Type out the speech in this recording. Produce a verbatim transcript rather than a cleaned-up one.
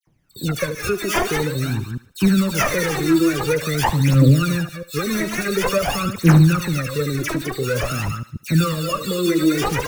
In a perfect state of mind, even though the state of legalized recreational marijuana, running a cannabis restaurant is nothing like running a typical restaurant, and there are a lot more regulations